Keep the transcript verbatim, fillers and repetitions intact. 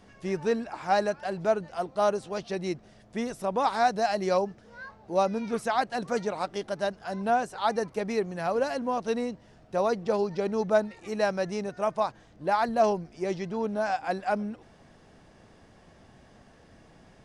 في ظل حالة البرد القارس والشديد. في صباح هذا اليوم ومنذ ساعات الفجر حقيقة الناس عدد كبير من هؤلاء المواطنين توجهوا جنوبا إلى مدينة رفح لعلهم يجدون الأمن